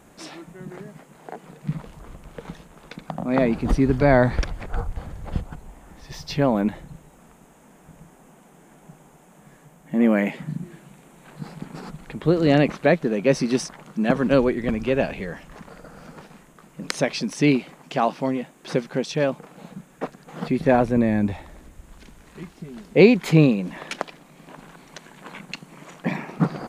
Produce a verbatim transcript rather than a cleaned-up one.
Oh yeah, you can see the bear. Just chilling. Anyway, completely unexpected. I guess you just never know what you're going to get out here. In Section C, California, Pacific Crest Trail, two thousand eighteen.